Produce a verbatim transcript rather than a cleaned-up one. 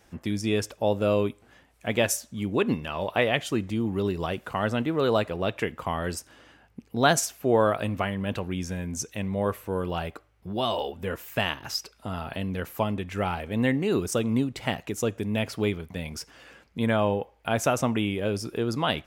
enthusiast, although I guess you wouldn't know. I actually do really like cars. I do really like electric cars, less for environmental reasons and more for like, whoa, they're fast uh, and they're fun to drive and they're new. It's like new tech. It's like the next wave of things. You know, I saw somebody, it was, it was Mike,